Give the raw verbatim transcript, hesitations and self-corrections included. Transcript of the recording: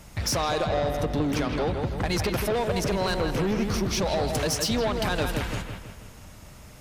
Side of the blue jungle, and he's going to follow up and he's going to land a really crucial ult as T one kind of